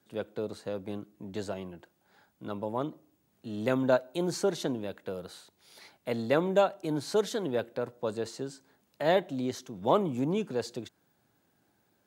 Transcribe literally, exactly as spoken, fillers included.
vectors have been designed. Number one, lambda insertion vectors. A lambda insertion vector possesses at least one unique restriction